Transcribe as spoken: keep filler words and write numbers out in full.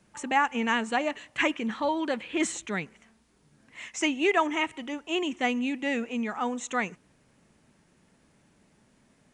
talks about in Isaiah taking hold of His strength. See, you don't have to do anything you do in your own strength.